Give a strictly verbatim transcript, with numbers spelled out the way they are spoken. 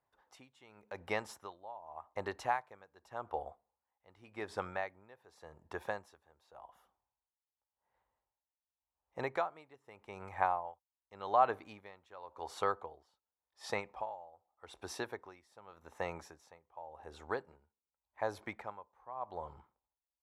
teaching against the law and attack him at the temple, and he gives a magnificent defense of himself. And it got me to thinking how, in a lot of evangelical circles, Saint Paul, or specifically some of the things that Saint Paul has written, has become a problem